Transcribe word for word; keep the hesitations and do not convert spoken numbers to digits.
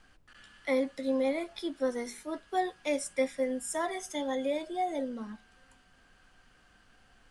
El primer equipo de fútbol es Defensores de Valeria del Mar.